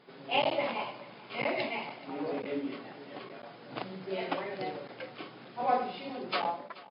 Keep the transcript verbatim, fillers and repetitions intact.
Abraham. Abraham. Yeah, how about the shoe and the